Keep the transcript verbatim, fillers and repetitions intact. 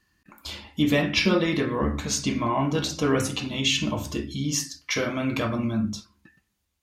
Eventually the workers demanded the resignation of the East German government.